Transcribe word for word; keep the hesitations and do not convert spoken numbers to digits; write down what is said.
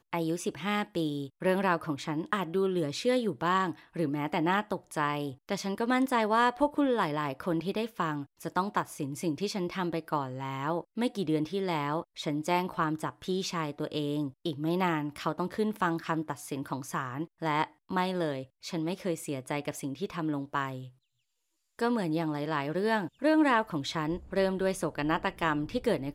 อายุสิบห้าปีเรื่องราวของฉันอาจดูเหลือเชื่ออยู่บ้างหรือแม้แต่น่าตกใจแต่ฉันก็มั่นใจว่าพวกคุณหลายๆคนที่ได้ฟังจะต้องตัดสินสิ่งที่ฉันทำไปก่อนแล้วไม่กี่เดือนที่แล้วฉันแจ้งความจับพี่ชายตัวเองอีกไม่นานเขาต้องขึ้นฟังคำตัดสินของศาลและไม่เลยฉันไม่เคยเสียใจกับสิ่งที่ทำลงไปก็เหมือนอย่างหลายๆเรื่องเรื่องราวของฉันเริ่มด้วยโศกนาฏกรรมที่เกิดใน